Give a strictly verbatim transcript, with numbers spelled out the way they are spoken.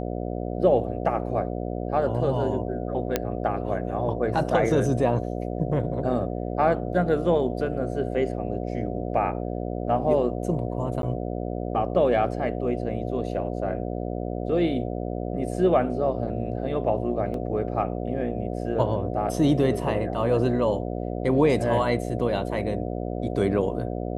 肉很大块，它的特色就是肉非常大块，然后会它特色是这样，嗯，它那个肉真的是非常的巨无霸，然后这么夸张，把豆芽菜堆成一座小山，所以你吃完之后很很有饱足感，又不会胖，因为你吃了很大、哦、吃一堆菜，然后又是肉，哎、欸，我也超爱吃豆芽菜跟一堆肉的。